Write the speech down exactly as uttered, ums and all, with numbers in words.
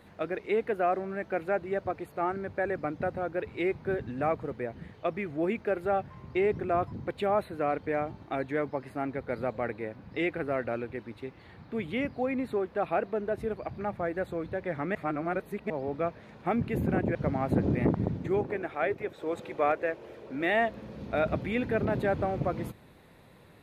अगर एक हज़ार उन्होंने कर्जा दिया पाकिस्तान में पहले बनता था अगर एक लाख रुपया, अभी वही कर्जा एक लाख पचास हज़ार रुपया जो है पाकिस्तान का कर्जा बढ़ गया एक हज़ार डॉलर के पीछे। तो ये कोई नहीं सोचता, हर बंदा सिर्फ अपना फ़ायदा सोचता है कि हमें हमारा सीखना होगा, हम किस तरह जो है कमा सकते हैं, जो कि नहायत ही अफसोस की बात है। मैं अपील करना चाहता हूँ पाकिस्तान